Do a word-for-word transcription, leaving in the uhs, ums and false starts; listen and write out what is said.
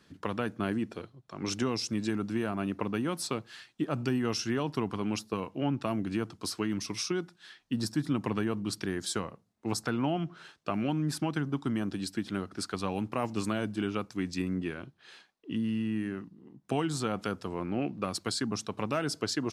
продать на Авито. Там ждешь неделю-две, она не продается, и отдаешь риэлтору, потому что он там где-то по своим шуршит и действительно продает быстрее. Все. В остальном, там он не смотрит документы, действительно, как ты сказал. Он, правда, знает, где лежат твои деньги. И пользы от этого, ну, да, спасибо, что продали, спасибо,